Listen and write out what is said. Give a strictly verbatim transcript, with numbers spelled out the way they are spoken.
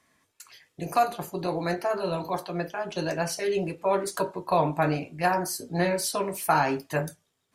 L'incontro fu documentato da un cortometraggio della Sailing Polyscope Company, Guns Nelson Fight!